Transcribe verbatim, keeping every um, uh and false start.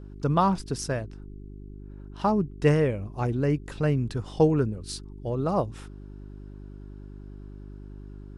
The Master said, "How dare I lay claim to holiness or love?